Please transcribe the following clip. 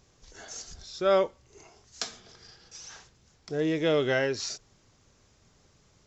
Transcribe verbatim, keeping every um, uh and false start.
So there you go, guys.